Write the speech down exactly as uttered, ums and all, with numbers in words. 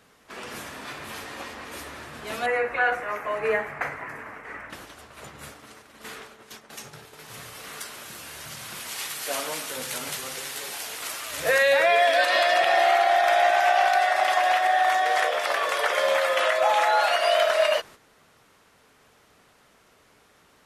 Ya me dio claustrofobia. ¡Eh!